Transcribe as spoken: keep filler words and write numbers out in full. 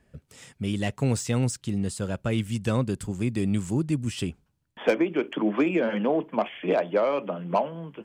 Mais il a conscience qu'il ne sera pas évident de trouver de nouveaux débouchés. Vous savez, de trouver un autre marché ailleurs dans le monde,